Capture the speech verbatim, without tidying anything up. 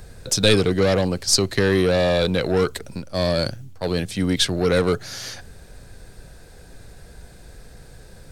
today that'll go out on the Concealed Carry uh, network uh, probably in a few weeks or whatever.